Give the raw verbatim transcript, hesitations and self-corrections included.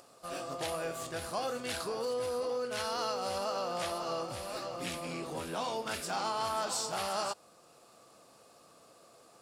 با افتخار میخونم بیبی غلامت هستم.